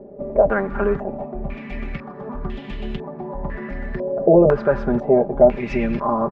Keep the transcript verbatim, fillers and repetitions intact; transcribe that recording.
gathering pollutants. All of the specimens here at the Grant Museum are